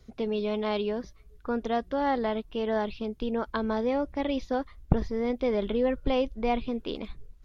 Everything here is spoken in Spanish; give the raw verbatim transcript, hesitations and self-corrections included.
de Millonarios contrató al arquero argentino Amadeo Carrizo, procedente del River Plate de Argentina.